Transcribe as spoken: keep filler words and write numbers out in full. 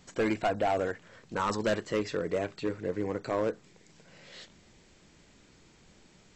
thirty-five dollar nozzle that it takes, or adapter, whatever you want to call it.